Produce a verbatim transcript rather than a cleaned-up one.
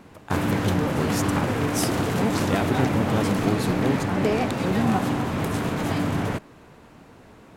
African Voice Talents. The African Broadcasting Voice Awards.